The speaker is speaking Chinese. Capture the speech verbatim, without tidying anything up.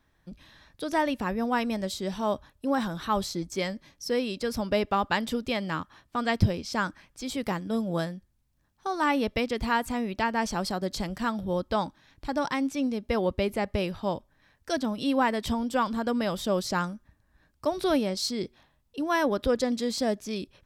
坐在立法院外面的时候，因为很耗时间，所以就从背包搬出电脑，放在腿上，继续赶论文。后来也背着他参与大大小小的陈抗活动，他都安静地被我背在背后，各种意外的冲撞他都没有受伤。工作也是，因为我做政治设计，